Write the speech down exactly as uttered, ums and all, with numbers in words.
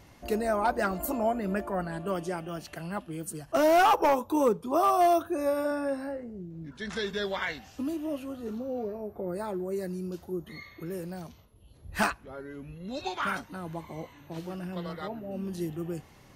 Can I be on phone and make on a dodge? A dodge can happen if you are about good. Okay, you think they're wise? Maybe also the more or ya lawyer and him could play now. Ha! Now, back up. I want to have a home.